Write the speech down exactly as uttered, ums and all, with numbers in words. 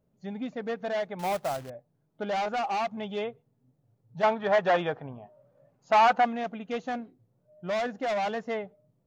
जिंदगी से बेहतर है कि मौत आ जाए। तो लिहाजा आपने ये जंग जो है जारी रखनी है। साथ हमने एप्लीकेशन लॉयर्स के हवाले से